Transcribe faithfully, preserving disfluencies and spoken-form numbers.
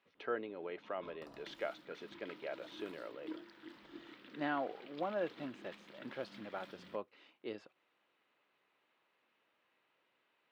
turning away from it in disgust, because it's going to get us sooner or later. Now, one of the things that's interesting about this book is